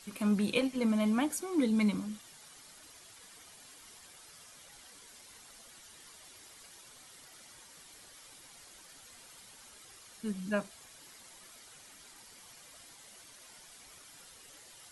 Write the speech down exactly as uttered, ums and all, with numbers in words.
كان بيقل من الماكسيموم للمينيموم. بالظبط.